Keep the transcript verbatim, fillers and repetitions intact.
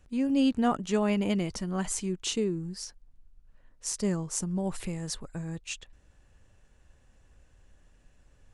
You need not join in it unless you choose. Still, some more fears were urged.